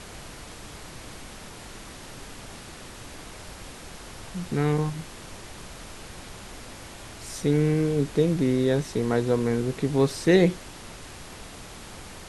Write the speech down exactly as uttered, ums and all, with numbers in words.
Não, sim, entendi, assim, mais ou menos o que você